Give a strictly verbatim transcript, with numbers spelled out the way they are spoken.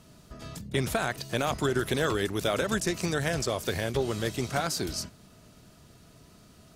In fact, an operator can aerate without ever taking their hands off the handle when making passes.